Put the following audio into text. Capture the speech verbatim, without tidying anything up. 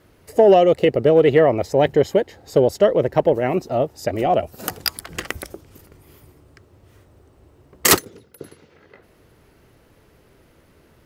Full auto capability here on the selector switch, so we'll start with a couple rounds of semi-auto.